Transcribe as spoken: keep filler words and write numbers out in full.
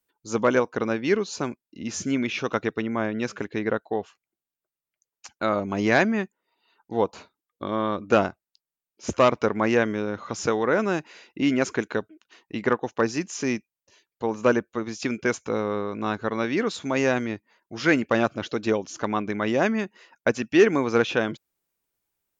заболел коронавирусом, и с ним еще, как я понимаю, несколько игроков э, Майами. Вот, э, да, стартер Майами Хосе Урена и несколько игроков позиций сдали позитивный тест э, на коронавирус в Майами. Уже непонятно, что делать с командой Майами. А теперь мы возвращаемся